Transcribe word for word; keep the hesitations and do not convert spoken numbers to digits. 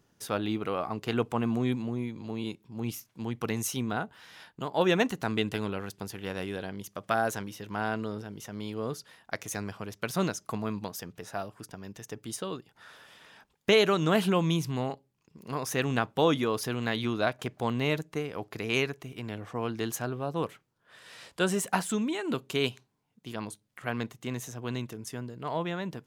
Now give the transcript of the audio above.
al libro, aunque él lo pone muy, muy, muy, muy, muy por encima, ¿no? Obviamente también tengo la responsabilidad de ayudar a mis papás, a mis hermanos, a mis amigos, a que sean mejores personas, como hemos empezado justamente este episodio. Pero no es lo mismo, ¿no?, ser un apoyo o ser una ayuda que ponerte o creerte en el rol del salvador. Entonces, asumiendo que, digamos, realmente tienes esa buena intención de, no, obviamente,